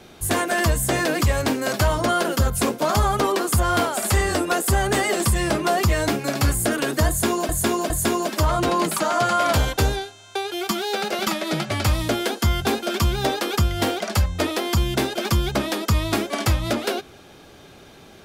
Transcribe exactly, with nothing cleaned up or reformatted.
Seni sevgen dağlarda çoban olsa, sevme seni sevmegen Mısır'da su su sultan olsa.